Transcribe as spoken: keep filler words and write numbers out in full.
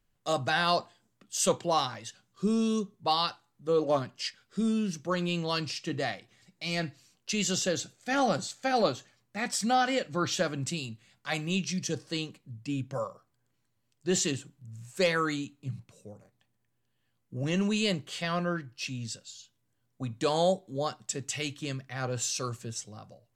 about supplies. Who bought the lunch? Who's bringing lunch today? And Jesus says, fellas, fellas, that's not it. Verse seventeen, I need you to think deeper. This is very important. When we encounter Jesus, we don't want to take him at a surface level.